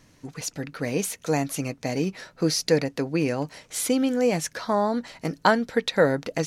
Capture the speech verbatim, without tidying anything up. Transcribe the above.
whispered Grace, glancing at Betty, who stood at the wheel, seemingly as calm and unperturbed as